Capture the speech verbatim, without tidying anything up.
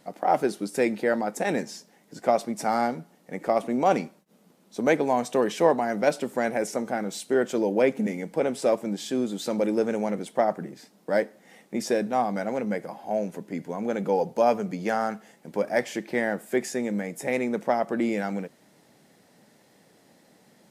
My profits was taking care of my tenants. It cost me time and it cost me money. So make a long story short, my investor friend had some kind of spiritual awakening and put himself in the shoes of somebody living in one of his properties, right? And he said, nah, man, I'm going to make a home for people. I'm going to go above and beyond and put extra care in fixing and maintaining the property. And I'm going to